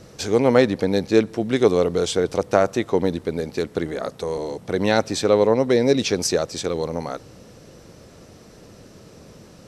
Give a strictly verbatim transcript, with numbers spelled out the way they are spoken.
Secondo me i dipendenti del pubblico dovrebbero essere trattati come i dipendenti del privato, premiati se lavorano bene, licenziati se lavorano male.